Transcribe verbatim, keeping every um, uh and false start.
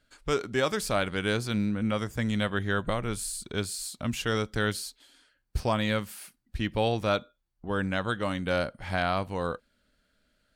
But the other side of it is, and another thing you never hear about is, is I'm sure that there's plenty of people that we're never going to have or